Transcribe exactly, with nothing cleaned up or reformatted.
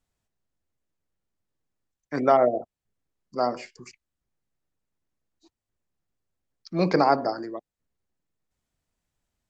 لا لا لا، ما شفتوش. ممكن اعدي عليه بقى.